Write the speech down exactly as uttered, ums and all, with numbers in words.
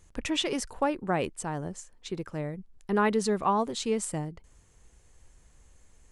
Patricia is quite right, Silas, she declared, and I deserve all that she has said.